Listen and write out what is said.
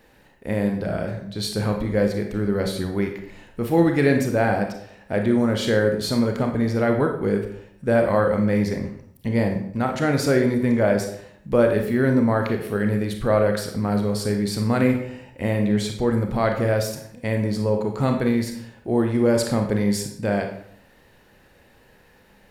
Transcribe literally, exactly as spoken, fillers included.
and uh, just to help you guys get through the rest of your week. Before we get into that, I do want to share some of the companies that I work with that are amazing. Again, not trying to sell you anything, guys, but if you're in the market for any of these products, I might as well save you some money, and you're supporting the podcast and these local companies or U S companies that